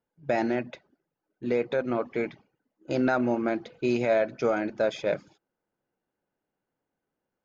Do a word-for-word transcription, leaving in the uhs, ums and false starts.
Bennett later noted, In a moment he had joined the chef.